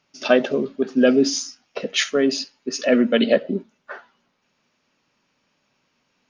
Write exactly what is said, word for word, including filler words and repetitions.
titled with Levis' catchphrase, Is everybody happy?